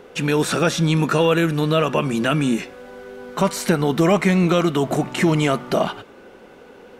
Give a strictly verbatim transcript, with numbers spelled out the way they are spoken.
姫を探しに向かわれるのならば南へ。かつてのドラケンガルド国境にあった